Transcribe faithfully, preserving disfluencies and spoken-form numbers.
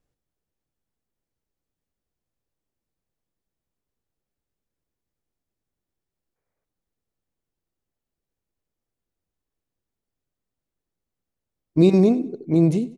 مين مين مين دي؟